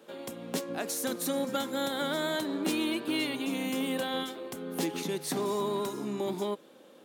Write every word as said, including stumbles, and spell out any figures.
عکس تو بغل میگیرم، فکر تو محال